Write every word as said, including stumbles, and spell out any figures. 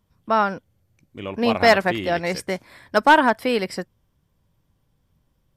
Mä oon niin perfektionisti. Fiilikset? No parhaat fiilikset